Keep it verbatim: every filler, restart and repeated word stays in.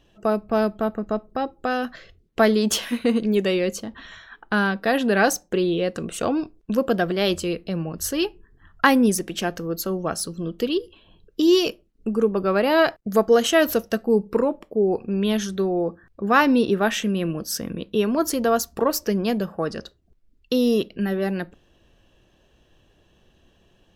Па-па-па-па-па-па-па. Полить не даете. А каждый раз при этом всем вы подавляете эмоции, они запечатываются у вас внутри и, грубо говоря, воплощаются в такую пробку между вами и вашими эмоциями. И эмоции до вас просто не доходят. И, наверное,